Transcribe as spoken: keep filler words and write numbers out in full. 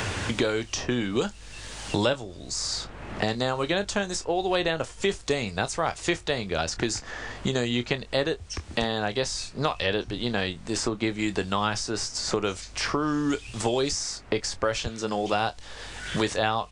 We go to levels. And now we're going to turn this all the way down to fifteen. That's right, fifteen, guys, because, you know, you can edit, and I guess, not edit, but, you know, this will give you the nicest sort of true voice expressions and all that without